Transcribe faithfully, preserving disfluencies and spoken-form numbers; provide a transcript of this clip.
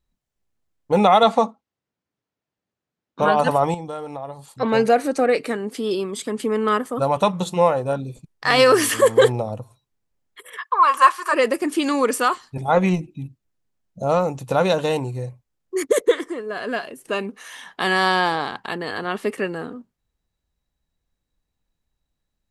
من عرفة. امال طلع ظرف تبع مين بقى من عرفة في امال مكان؟ ظرف طارق كان فيه ايه؟ مش كان فيه منة عارفة؟ ده مطب صناعي ده اللي ايوه. فيه من عرفة. امال ظرف طارق ده كان فيه نور صح؟ تلعبي. اه انت بتلعبي اغاني كده. لا لا استنى. انا انا انا على فكرة انا